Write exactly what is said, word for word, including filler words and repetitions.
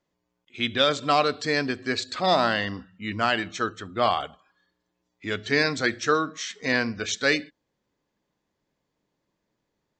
He does not attend at this time United Church of God. He attends a church in the state